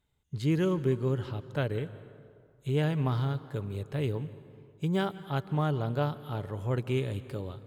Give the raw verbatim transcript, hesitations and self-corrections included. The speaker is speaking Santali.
ᱡᱤᱨᱟᱹᱣ ᱵᱮᱜᱚᱨ ᱦᱟᱯᱛᱟᱨᱮ ᱮᱭᱟᱭ ᱢᱟᱦᱟ ᱠᱟᱹᱢᱤᱭ ᱛᱟᱭᱚᱢ ᱤᱧᱟᱹᱜ ᱟᱛᱢᱟ ᱞᱟᱸᱜᱟ ᱟᱨ ᱨᱚᱦᱚᱲ ᱜᱮ ᱟᱹᱭᱠᱟᱹᱣᱟ ᱾